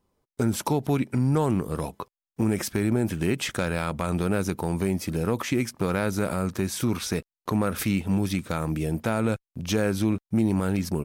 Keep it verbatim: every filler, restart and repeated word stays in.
în scopuri non-rock. Un experiment, deci, care abandonează convențiile rock și explorează alte surse, cum ar fi muzica ambientală, jazzul, minimalismul